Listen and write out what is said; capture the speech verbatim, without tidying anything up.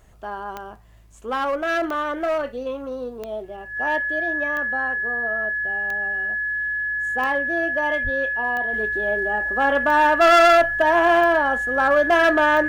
Славна маноги минеля Катериня Багота, Сальди горди арликеля Кварбавота, Славна ман